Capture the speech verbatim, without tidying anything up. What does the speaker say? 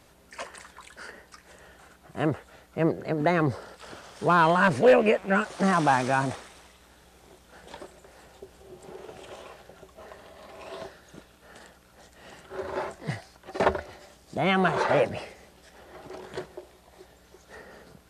Them, them, them damn wildlife will get drunk now, by God. Damn, that's heavy.